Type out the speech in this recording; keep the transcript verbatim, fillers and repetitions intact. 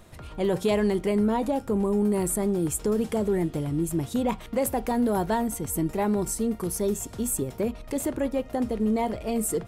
Elogiaron el Tren Maya como una hazaña histórica durante la misma gira, destacando avances en tramos cinco, seis y siete que se proyectan terminar en septiembre